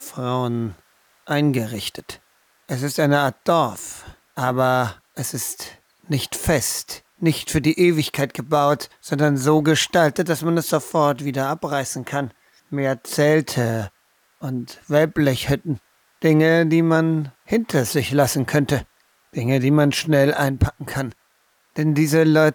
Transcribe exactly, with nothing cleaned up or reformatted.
Frauen eingerichtet. Es ist eine Art Dorf, aber es ist nicht fest, nicht für die Ewigkeit gebaut, sondern so gestaltet, dass man es sofort wieder abreißen kann. Mehr Zelte und Wellblechhütten. Dinge, die man hinter sich lassen könnte. Dinge, die man schnell einpacken kann. Denn diese Leute